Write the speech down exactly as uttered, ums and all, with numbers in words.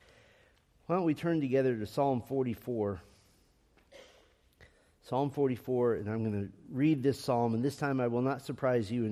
Why don't we turn together to Psalm forty-four? Psalm forty-four, and I'm going to read this psalm, and this time I will not surprise you